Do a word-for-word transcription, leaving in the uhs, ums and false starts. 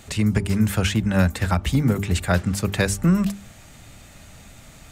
Team beginnen, verschiedene Therapiemöglichkeiten zu testen.